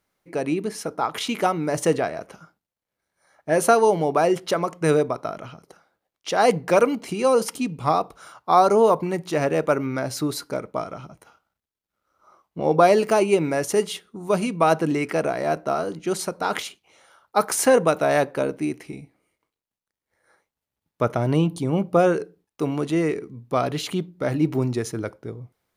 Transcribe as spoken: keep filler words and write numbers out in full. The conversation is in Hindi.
करीब शताक्षी का मैसेज आया था। ऐसा वो मोबाइल चमकते हुए बता रहा था। चाय गर्म थी और उसकी भाप आरोह अपने चेहरे पर महसूस कर पा रहा था। मोबाइल का ये मैसेज वही बात लेकर आया था जो शताक्षी अक्सर बताया करती थी। पता नहीं क्यों पर तुम मुझे बारिश की पहली बूंद जैसे लगते हो।